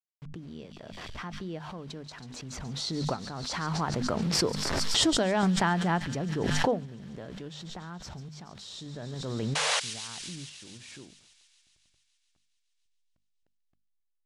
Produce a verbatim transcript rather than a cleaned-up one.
毕业的，他毕业后就长期从事广告插画的工作。说个让大家比较有共鸣的，就是大家从小吃的那个零食啊，玉蜀黍。